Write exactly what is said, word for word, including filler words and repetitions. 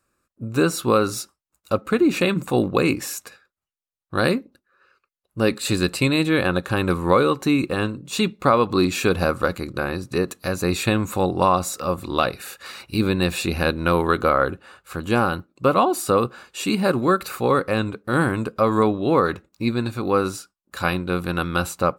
this was a pretty shameful waste, right? Like, she's a teenager and a kind of royalty, and she probably should have recognized it as a shameful loss of life, even if she had no regard for John. But also, she had worked for and earned a reward, even if it was kind of in a messed up